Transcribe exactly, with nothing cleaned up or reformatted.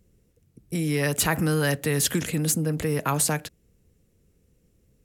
i uh, takt med, at uh, skyldkendelsen den blev afsagt.